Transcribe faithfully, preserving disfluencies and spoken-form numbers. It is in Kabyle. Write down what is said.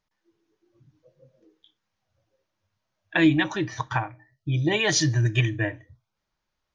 Ayen akk i d-teqqar yella-as-d deg lbal.